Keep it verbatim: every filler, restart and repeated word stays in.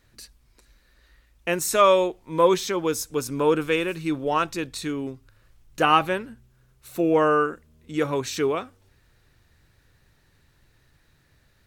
And so Moshe was, was motivated. He wanted to daven for Yehoshua.